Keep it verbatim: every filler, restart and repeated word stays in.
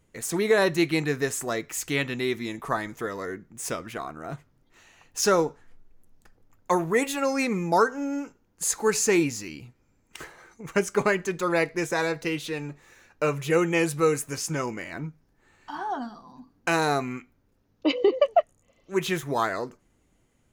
So we gotta dig into this, like, Scandinavian crime thriller subgenre. So, originally Martin Scorsese was going to direct this adaptation of Joe Nesbo's The Snowman. Oh. Um, which is wild.